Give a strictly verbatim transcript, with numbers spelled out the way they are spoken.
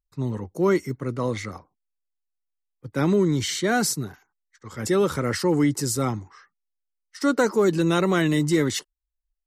ткнул рукой и продолжал. Потому несчастна, что хотела хорошо выйти замуж. Что такое для нормальной девочки?